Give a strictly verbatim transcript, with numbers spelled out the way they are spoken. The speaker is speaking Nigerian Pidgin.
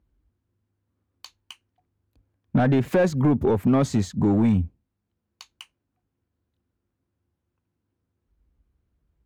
Na the first group of nurses go win.